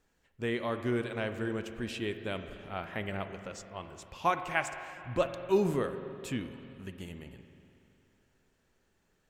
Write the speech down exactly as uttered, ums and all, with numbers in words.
They are good, and I very much appreciate them uh, hanging out with us on this podcast. But over to the gaming